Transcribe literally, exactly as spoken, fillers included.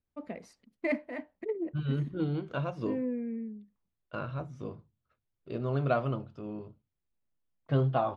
focais. Uhum, arrasou. Hum. Arrasou. Eu não lembrava, não, que tu cantava.